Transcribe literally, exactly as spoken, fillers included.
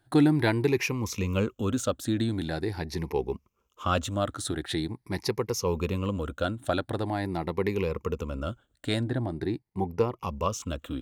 ഇക്കൊല്ലം രണ്ട് ലക്ഷം മുസ്ലിങ്ങൾ ഒരു സബ്സിഡിയുമില്ലാതെ ഹജ്ജിന് പോകും. ഹാജിമാർക്ക് സുരക്ഷയും മെച്ചപ്പെട്ട സൗകര്യങ്ങളും ഒരുക്കാൻ ഫലപ്രദമായ നടപടികളേർപ്പെടുത്തുമെന്ന് കേന്ദ്ര മന്ത്രി മുഖ്താർ അബ്ബാസ് നഖ്വി